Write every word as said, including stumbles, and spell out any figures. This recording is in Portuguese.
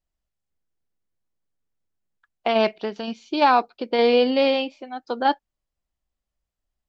É presencial, porque daí ele ensina toda